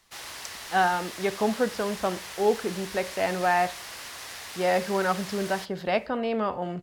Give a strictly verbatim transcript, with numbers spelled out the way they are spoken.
Um, je comfortzone kan ook die plek zijn waar je gewoon af en toe een dagje vrij kan nemen om